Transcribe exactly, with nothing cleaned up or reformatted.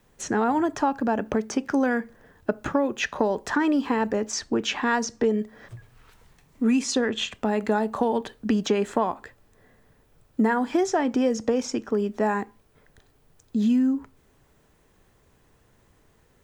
So now I want to talk about a particular approach called Tiny Habits, which has been researched by a guy called B J Fogg. Now his idea is basically that you